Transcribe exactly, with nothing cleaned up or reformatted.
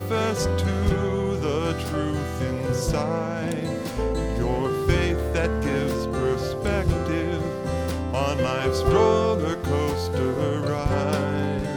Confess to the truth inside, your faith that gives perspective on life's roller coaster ride.